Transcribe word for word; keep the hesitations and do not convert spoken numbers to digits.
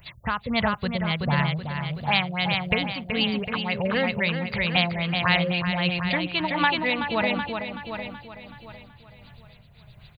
topping it up with an Edwin. And basically, I ordered a drink, and I'm like drinking my drink, what